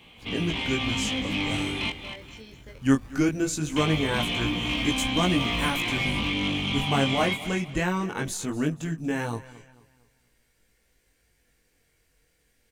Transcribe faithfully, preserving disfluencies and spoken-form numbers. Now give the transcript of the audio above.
in the goodness of God. Your goodness is running after me. It's running after me. With my life laid down, I'm surrendered now.